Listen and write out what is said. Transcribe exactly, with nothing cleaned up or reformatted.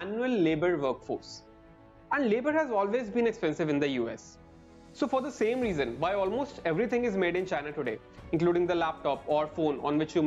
annual labor workforce. And labor has always been expensive in the U S. So for the same reason why almost everything is made in China today, including the laptop or phone on which you